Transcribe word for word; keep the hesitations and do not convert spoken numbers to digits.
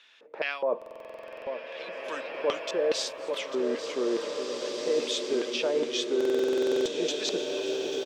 Power, protest, through, through attempts to change the